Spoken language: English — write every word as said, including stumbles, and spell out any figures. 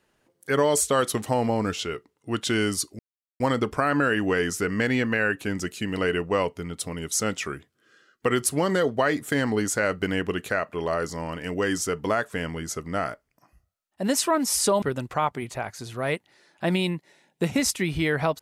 It all starts with home ownership, which is one of the primary ways that many Americans accumulated wealth in the twentieth century. But it's one that white families have been able to capitalize on in ways that black families have not. And this runs so much than property taxes, right? I mean, the history here helps